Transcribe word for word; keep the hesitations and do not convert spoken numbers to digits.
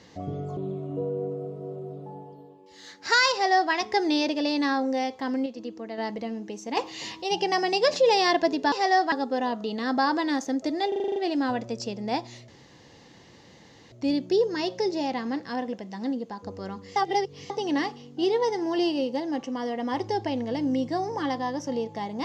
Hi hello வணக்கம் நேயர்களே, நான் உங்கள் கம்யூனிட்டி ரிப்போர்ட்டர் அபிராமி பேசுகிறேன். இன்றைக்கி நம்ம நிகழ்ச்சியில் யாரை பற்றி பா ஹலோ பார்க்க போகிறோம் அப்படின்னா, பாபநாசம் திருநெல்வேலி மாவட்டத்தை சேர்ந்த திருப்பி மைக்கேல் ஜெயராமன் அவர்களை பற்றி தாங்க நீங்கள் பார்க்க போகிறோம். அப்புறம் பார்த்தீங்கன்னா இருபது மூலிகைகள் மற்றும் அதோட மருத்துவ பயன்களை மிகவும் அழகாக சொல்லியிருக்காருங்க.